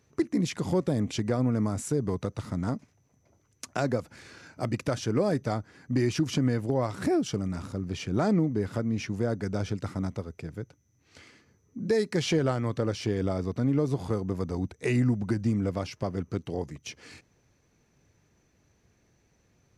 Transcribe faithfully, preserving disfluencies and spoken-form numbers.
בלתי נשכחות ההן כשגרנו למעשה באותה תחנה. אגב, הבקתה שלו הייתה ביישוב שמעברו האחר של הנחל, ושלנו באחד מיישובי הגדה של תחנת הרכבת. די קשה לענות על השאלה הזאת, אני לא זוכר בוודאות אילו בגדים לבש פאבל פטרוביץ'.